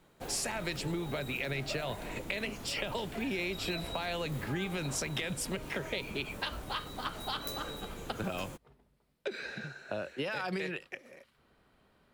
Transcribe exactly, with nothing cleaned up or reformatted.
Savage move by the N H L. N H L P A should file a grievance against McRae. No. Uh, yeah, I mean...